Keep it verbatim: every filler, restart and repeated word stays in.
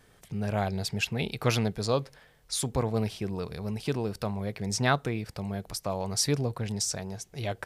нереально смішний, і кожен епізод супер винахідливий. Винахідливий в тому, як він знятий, в тому, як поставлено світло в кожній сцені, як